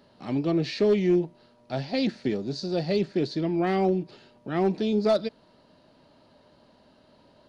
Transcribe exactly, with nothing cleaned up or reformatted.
I'm going to show you a hayfield. This is a hayfield. See them round, round things out there?